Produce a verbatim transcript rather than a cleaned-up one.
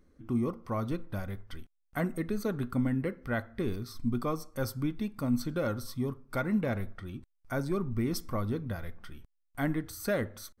to your project directory. And it is a recommended practice because S B T considers your current directory as your base project directory, and it sets